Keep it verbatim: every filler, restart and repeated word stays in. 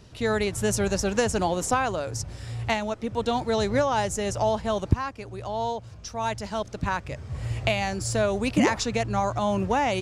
Security, it's this or this or this, and all the silos. And what people don't really realize is all hail the packet. We all try to help the packet. And so we can actually get in our own way.